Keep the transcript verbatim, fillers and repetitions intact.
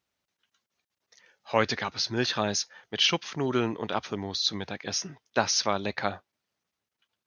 Heute gab es Milchreis mit Schupfnudeln und Apfelmus zum Mittagessen. Das war lecker.